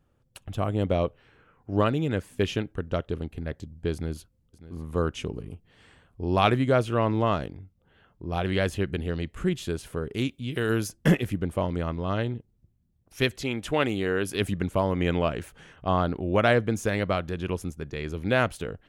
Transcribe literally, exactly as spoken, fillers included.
I'm talking about running an efficient, productive, and connected business virtually. A lot of you guys are online. A lot of you guys have been hearing me preach this for eight years if you've been following me online, fifteen, twenty years if you've been following me in life, on what I have been saying about digital since the days of Napster.